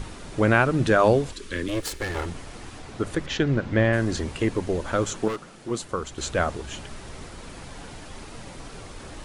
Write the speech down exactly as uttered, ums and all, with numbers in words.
When Adam delved and Eve span, the fiction that man is incapable of housework was first established.